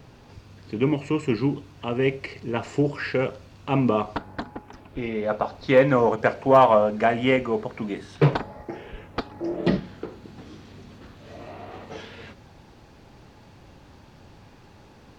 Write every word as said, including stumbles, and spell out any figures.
Ces deux morceaux se jouent avec la fourche amba et appartiennent au répertoire gallego-portugais.